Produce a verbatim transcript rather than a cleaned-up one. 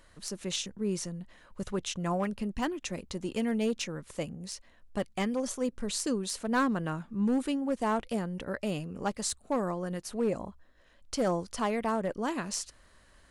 of sufficient reason with which no one can penetrate to the inner nature of things, but endlessly pursues phenomena, moving without end or aim, like a squirrel in its wheel, till, tired out at last,